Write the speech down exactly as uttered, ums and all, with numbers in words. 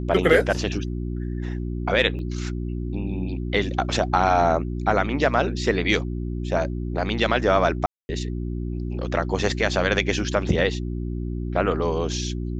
para intentarse sustituir. A ver, el, o sea, a, a Lamine Yamal se le vio. O sea, Lamine Yamal llevaba el pase ese. Otra cosa es que a saber de qué sustancia es. Claro, los,